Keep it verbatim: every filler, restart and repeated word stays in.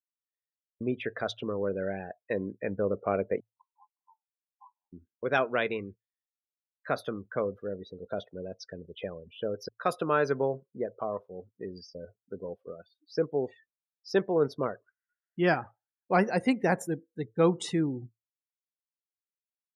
meet your customer where they're at and, and build a product that without writing custom code for every single customer. That's kind of the challenge. So it's customizable yet powerful is uh, the goal for us. Simple, simple and smart. Yeah. Well, I, I think that's the, the go-to